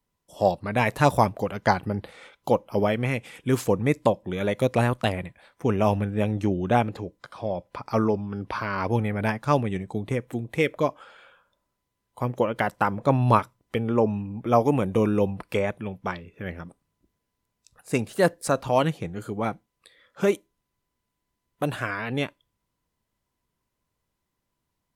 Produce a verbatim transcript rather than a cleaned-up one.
หอบมาได้ถ้าความกดอากาศมันกดเอาไว้ไม่ให้หรือฝนไม่ตกหรืออะไรก็แล้วแต่เนี่ยฝุ่นละอองมันยังอยู่ได้มันถูกหอบอารมณ์มันพาพวกนี้มาได้เข้ามาอยู่ในกรุงเทพกรุงเทพก็ความกดอากาศต่ำก็หมักเป็นลมเราก็เหมือนโดนลมแก๊สลงไปใช่ไหมครับสิ่งที่จะสะท้อนให้เห็นก็คือว่าเฮ้ยปัญหาเนี่ย